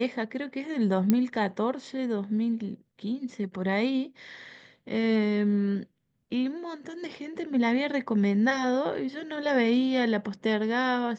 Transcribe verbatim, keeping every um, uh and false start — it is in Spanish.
vieja, creo que es del dos mil catorce, dos mil quince, por ahí. em, y un montón de gente me la había recomendado y yo no la veía, la postergaba,